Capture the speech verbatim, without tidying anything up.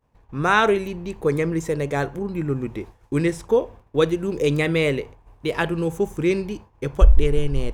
maaro liddi ko ñamri Sénégal ɓurdi lollude UNESCO waɗi ɗum e ñamele ɗe aduna fof rendi e poɗɗe renede